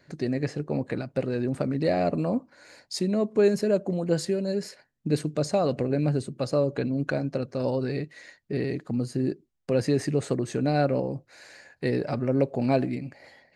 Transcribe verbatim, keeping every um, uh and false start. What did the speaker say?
tiene que ser como que la pérdida de un familiar, ¿no? Si no, pueden ser acumulaciones de su pasado, problemas de su pasado que nunca han tratado de, eh, como se, por así decirlo, solucionar o eh, hablarlo con alguien.